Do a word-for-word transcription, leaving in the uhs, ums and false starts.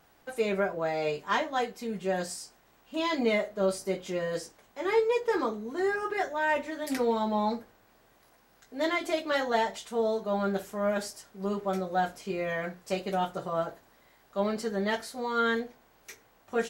favorite way. I like to just hand knit those stitches, and I knit them a little bit larger than normal. And then I take my latch tool, go in the first loop on the left here, take it off the hook, go into the next one, push